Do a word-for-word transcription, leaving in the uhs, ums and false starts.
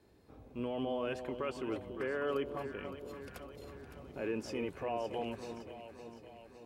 Normal, this compressor was barely pumping. I didn't see any problems.